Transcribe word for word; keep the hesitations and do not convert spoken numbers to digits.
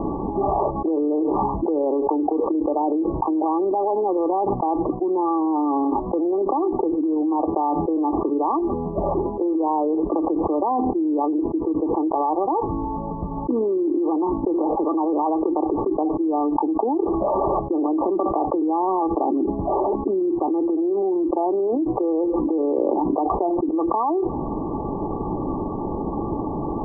del, del concurs literari. Enguany la guanyadora ha estat una tècnica que es diu Marta Pena Sobirà. Ella és professora aquí a l'Institut de Santa Bàrbara i, i bueno, és la segona vegada que participa aquí al concurs i enguany s'ha emportat ella el premi. I també tenim un premi que és d'accés local